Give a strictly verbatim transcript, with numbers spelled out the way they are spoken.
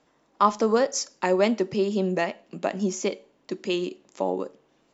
afterwards I went to pay him back but he said to pay it forward